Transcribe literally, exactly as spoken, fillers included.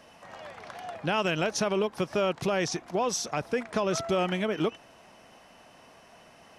Now then, let's have a look for third place. It was, I think, Collis Birmingham. It looked